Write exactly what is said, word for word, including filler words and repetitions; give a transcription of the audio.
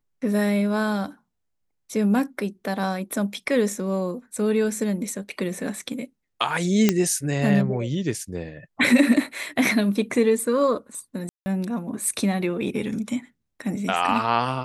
具材は、自分マック行ったらいつもピクルスを増量するんですよ。ピクルスが好きで。あ、いいですね。なので、もういいですね。だからピクルスをその自分がもう好きな量入れるみたいな感じですかね。あ